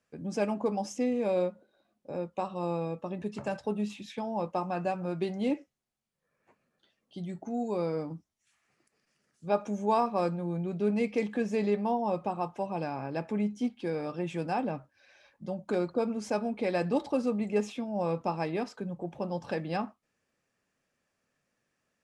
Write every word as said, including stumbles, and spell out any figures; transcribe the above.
Nous allons commencer euh, euh, par, euh, par une petite introduction euh, par Madame Beignet, qui du coup euh, va pouvoir euh, nous, nous donner quelques éléments euh, par rapport à la, la politique euh, régionale. Donc, euh, comme nous savons qu'elle a d'autres obligations euh, par ailleurs, ce que nous comprenons très bien,